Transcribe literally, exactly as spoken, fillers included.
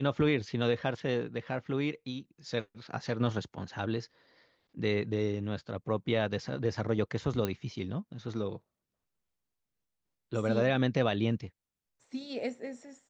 no fluir, sino dejarse, dejar fluir y ser, hacernos responsables de, de nuestra propia desa- desarrollo, que eso es lo difícil, ¿no? Eso es lo, lo Sí, verdaderamente valiente. sí, es, es, es